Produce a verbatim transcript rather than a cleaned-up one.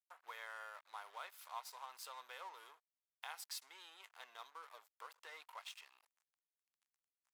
where my wife, Aslihan Selambeolu, asks me a number of birthday questions.